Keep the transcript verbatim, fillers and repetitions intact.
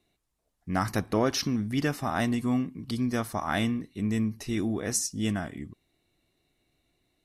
Nach der deutschen Wiedervereinigung ging der Verein in den T uS Jena über.